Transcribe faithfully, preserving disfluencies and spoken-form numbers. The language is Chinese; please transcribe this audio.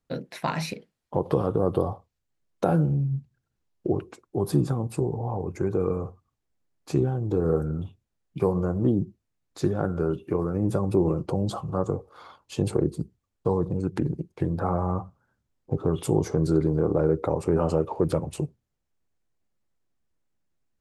的发现。哦，对啊，对啊，对啊。但我我自己这样做的话，我觉得接案的人有能力接案的有能力这样做的人，通常他的薪水一定都一定是比比他那个做全职领的来的高，所以他才会这样做。